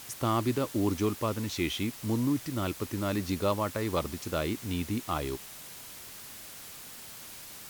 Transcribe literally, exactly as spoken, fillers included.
സ്ഥാപിത ഊർജ്ജോൽപ്പാദന ശേഷി മുന്നൂറ്റി നാല്പത്തിനാല് ജിഗാവാട്ടായി വർദ്ധിച്ചതായി നീതി ആയോഗ്.